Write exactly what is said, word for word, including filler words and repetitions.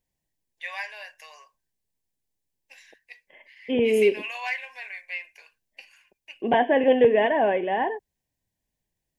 Yo bailo de todo. Y si no ¿Y lo bailo, me lo invento. vas a algún lugar a bailar?